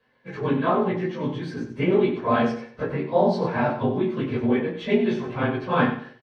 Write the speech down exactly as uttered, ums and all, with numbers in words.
To win not only Digital Juice's daily prize, but they also have a weekly giveaway that changes from time to time.